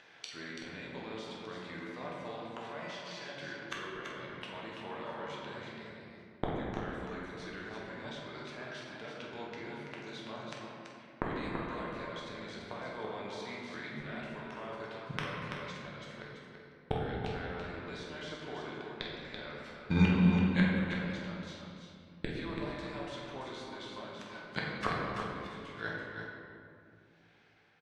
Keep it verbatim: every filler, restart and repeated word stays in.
Street enables us to bring you thoughtful, Christ-centered programming twenty-four hours a day. Would you prayerfully consider helping us with a tax-deductible gift this month? Redeemer Broadcasting is a five oh one c three not-for-profit broadcast ministry. We're entirely listener-supported and we have no advertisements. If you would like to help support us this month,